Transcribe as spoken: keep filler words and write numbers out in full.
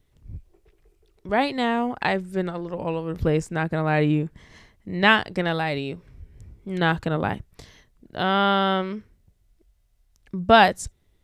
right now, I've been a little all over the place. Not gonna lie to you. Not gonna lie to you. Not gonna lie. Um, but